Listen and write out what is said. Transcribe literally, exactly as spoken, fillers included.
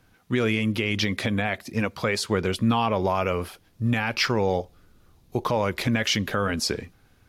really engage and connect in a place where there's not a lot of natural, we'll call it connection currency.